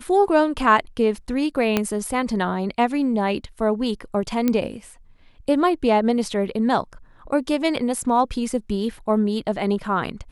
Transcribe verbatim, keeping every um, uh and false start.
Full-grown cat give three grains of santonine every night for a week or ten days. It might be administered in milk, or given in a small piece of beef or meat of any kind.